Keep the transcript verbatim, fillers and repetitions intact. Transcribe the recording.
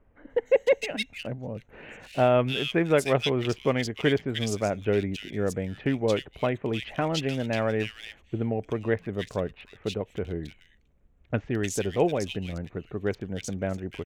I was. Um, it seems like Russell is responding to criticisms about Jodie's era being too woke, playfully challenging the narrative with a more progressive approach for Doctor Who, a series that has always been known for its progressiveness and boundary push.